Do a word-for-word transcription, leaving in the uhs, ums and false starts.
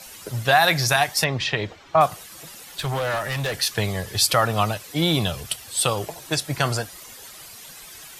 that exact same shape up to where our index finger is starting on an E note. So this becomes an